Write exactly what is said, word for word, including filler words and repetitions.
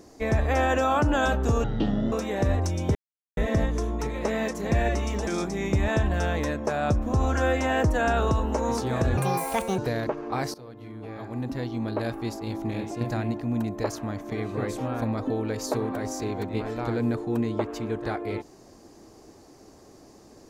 Yeah, don't know to yeah, yeah, yeah, teddy, little yeah, yeah, pura yeah, that I saw you. I wanna tell you my love is infinite. Intani community, that's my favorite. For my whole life, soul I saved it. To learn the whole day, you chill out it.